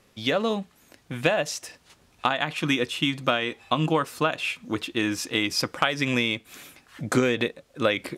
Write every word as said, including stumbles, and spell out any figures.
Yellow vest I actually achieved by Ungor Flesh, which is a surprisingly good like